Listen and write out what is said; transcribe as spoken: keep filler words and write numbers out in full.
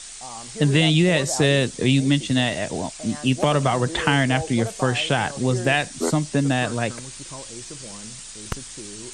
And then you had said, or you mentioned that well, you thought about retiring after your first shot. Was that something that, like, which we call Ace of One, Ace of Two,